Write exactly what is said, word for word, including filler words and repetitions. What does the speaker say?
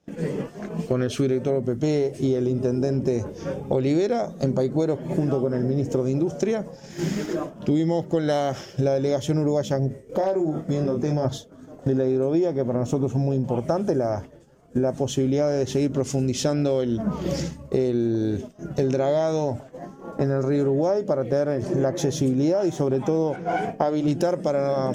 con el subdirector P P y el intendente Olivera, en Paicueros, junto con el ministro de Industria. Estuvimos con la, la delegación uruguaya en Caru, viendo temas de la hidrovía que para nosotros son muy importantes, la, la posibilidad de seguir profundizando el, el, el dragado en el río Uruguay para tener la accesibilidad y sobre todo habilitar para